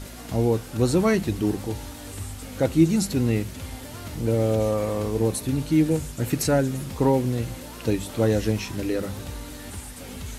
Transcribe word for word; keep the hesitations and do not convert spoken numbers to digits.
Вот, вызываете дурку, как единственные э, родственники его, официальные, кровные, то есть твоя женщина Лера.